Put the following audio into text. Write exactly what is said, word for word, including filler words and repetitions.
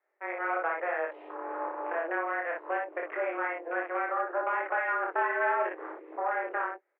I rode like this. There's nowhere to split between lanes unless you want to go to the bike lane on the side of the road. Or it's on.